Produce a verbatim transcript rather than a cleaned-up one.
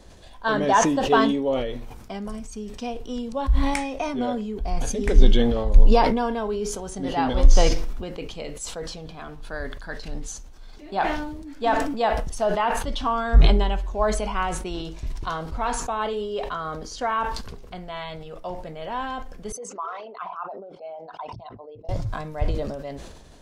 Um, that's the fun. M I C K E Y. M I C K E Y M O U S E. I think there's a jingle. Yeah, like, no, no, we used to listen to that with the with the kids for Toontown for cartoons. Yep, yep, yep. So that's the charm, and then of course it has the um, crossbody um, strap, and then you open it up. This is mine. I haven't moved in. I can't believe it. I'm ready to move in.